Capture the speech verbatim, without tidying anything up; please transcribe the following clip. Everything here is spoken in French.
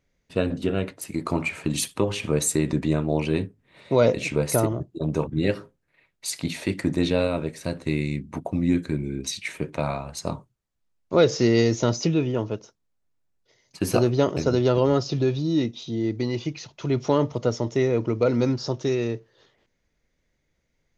Fait indirect, c'est que quand tu fais du sport, tu vas essayer de bien manger et Ouais, tu vas essayer de carrément. bien dormir. Ce qui fait que déjà, avec ça, t'es beaucoup mieux que si tu fais pas ça. Ouais, c'est c'est un style de vie en fait. C'est Ça ça. devient ça devient vraiment un style de vie et qui est bénéfique sur tous les points pour ta santé euh, globale, même santé.